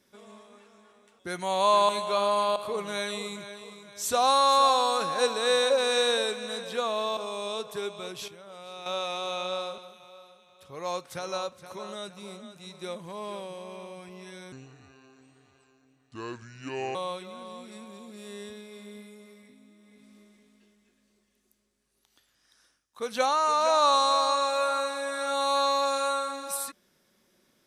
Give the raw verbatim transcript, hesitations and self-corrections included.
به ما نگاه کن ای ساحل نجات بشر، تو را طلب کند این دیده های دریایی. کجا